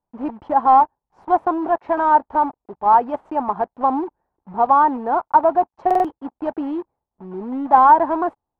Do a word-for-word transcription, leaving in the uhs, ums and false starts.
सिद्धिभ्यः स्वसंरक्षणार्थम् उपायस्य महत्त्वं भवान् न अवगच्छति इत्यपि निन्दार्हमस्ति।